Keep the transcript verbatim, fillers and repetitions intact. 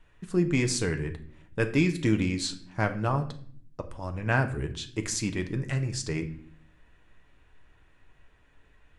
safely be asserted that these duties have not, upon an average, exceeded in any state